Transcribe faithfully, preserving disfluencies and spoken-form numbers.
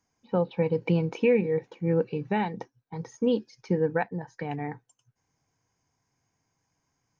filtrated the interior through a vent and sneaked to the retina scanner.